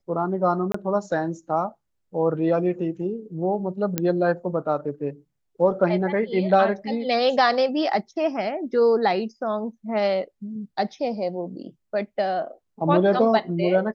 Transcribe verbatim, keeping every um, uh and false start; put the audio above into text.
पुराने गानों में थोड़ा सेंस था और रियलिटी थी, वो मतलब रियल लाइफ को बताते थे, और कहीं ना ऐसा कहीं नहीं है, आजकल इनडायरेक्टली। नए गाने भी अच्छे हैं जो लाइट सॉन्ग्स है, हम्म, अच्छे हैं वो भी, बट अब बहुत मुझे कम तो बनते मुझे हैं। ना